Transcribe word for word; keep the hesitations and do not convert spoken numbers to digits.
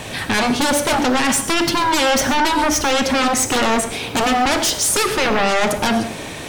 Um, he has spent the last thirteen years honing his storytelling skills in the much safer world of